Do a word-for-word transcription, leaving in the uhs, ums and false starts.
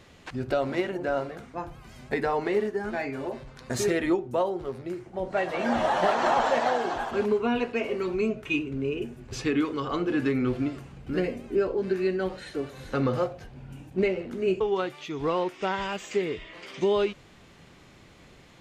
Je hebt Almere gedaan, hè? Wat? Heb je dat Almere gedaan? Ja, joh. En serie ook ballen of niet? Maar ben ik? Je moet wel een beetje nog min kijken, nee. Serie ook nog andere dingen of niet? Nee, nee, ja, onder je noksels. En mijn hat? Nee, niet. What you roll past it, boy.